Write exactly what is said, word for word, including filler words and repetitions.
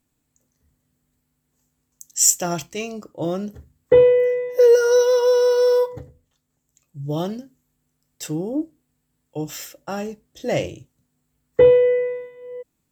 starting on La. One, two, off I play.